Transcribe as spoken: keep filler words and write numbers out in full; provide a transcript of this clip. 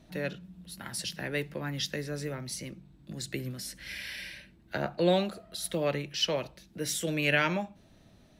jer zna se šta je vejpovanje, šta izaziva, mislim, uzbiljimo se. Uh, long story short, da sumiramo,